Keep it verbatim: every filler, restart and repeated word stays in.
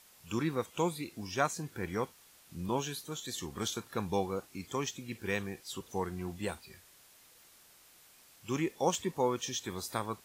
Дори в този ужасен период множества ще се обръщат към Бога и Той ще ги приеме с отворени обятия. Дори още повече ще въстават